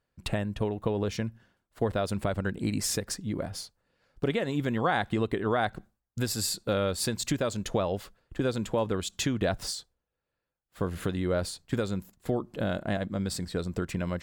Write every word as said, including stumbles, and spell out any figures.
ten total coalition, four thousand five hundred eighty-six U S. But again, even Iraq, you look at Iraq, this is uh, since two thousand twelve. two thousand twelve, there was two deaths for for the U S. two thousand four, uh, I, I'm missing two thousand thirteen. I'm